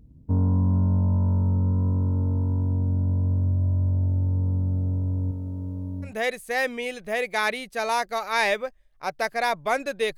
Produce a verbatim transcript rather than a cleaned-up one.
धरि सए मील धरि गाड़ी चला कऽ आयब आ तकरा बन्द देखब।